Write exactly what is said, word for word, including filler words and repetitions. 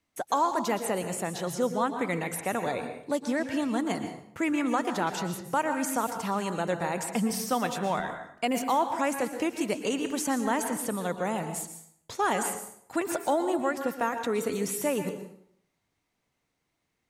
All the jet-setting essentials you'll want for your next getaway, like European linen, premium luggage options, buttery soft Italian leather bags, and so much more. And is all priced at fifty to eighty percent less than similar brands. Plus, Quince only works with factories that use safe...